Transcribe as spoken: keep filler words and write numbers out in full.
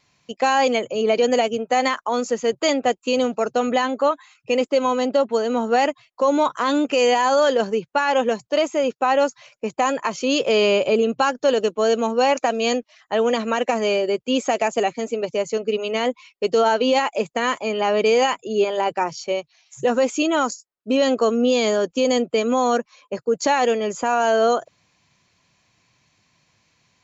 ubicada en el Hilarión de la Quintana once setenta, tiene un portón blanco que en este momento podemos ver cómo han quedado los disparos, los trece disparos que están allí, eh, el impacto, lo que podemos ver, también algunas marcas de, de tiza que hace la Agencia de Investigación Criminal, que todavía está en la vereda y en la calle. Los vecinos viven con miedo, tienen temor, escucharon el sábado